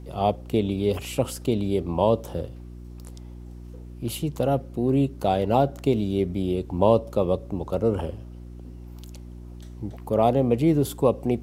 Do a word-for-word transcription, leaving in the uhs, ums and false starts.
आपके लिए, हर शख्स के लिए मौत है, इसी तरह पूरी कायनात के लिए भी एक मौत का वक्त मुकर्रर है। कुरान मजीद उसको अपनी